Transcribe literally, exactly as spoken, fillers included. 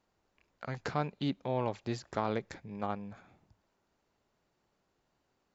I can't eat All of This Garlic Naan